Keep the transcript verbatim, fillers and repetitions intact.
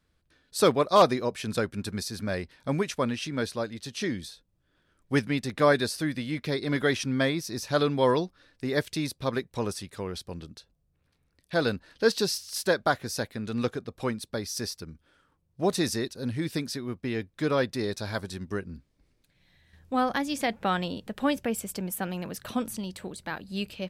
So what are the options open to Missus May, and which one is she most likely to choose? With me to guide us through the U K immigration maze is Helen Worrell, the F T's public policy correspondent. Helen, let's just step back a second and look at the points-based system. What is it, and who thinks it would be a good idea to have it in Britain? Well, as you said, Barney, the points-based system is something that was constantly talked about U K